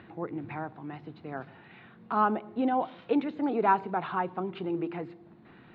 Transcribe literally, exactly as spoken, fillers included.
important and powerful message there. Um, you know, interesting that you'd asked about high functioning, because